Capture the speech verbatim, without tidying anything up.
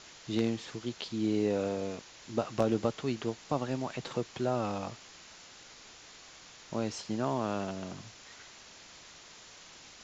J'ai une souris qui est... Euh, bah, bah le bateau il doit pas vraiment être plat. Ouais, sinon... Euh,